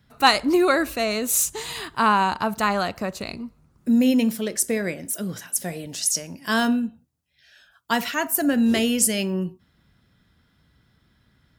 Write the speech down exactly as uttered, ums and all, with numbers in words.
but newer phase uh, of dialect coaching? Meaningful experience. Oh, that's very interesting. Um, I've had some amazing